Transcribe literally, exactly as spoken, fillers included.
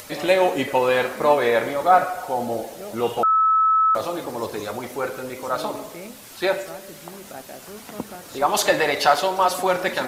empleo y poder proveer mi hogar como lo pongo en mi corazón y como lo tenía muy fuerte en mi corazón, ¿cierto? Digamos que el derechazo más fuerte que han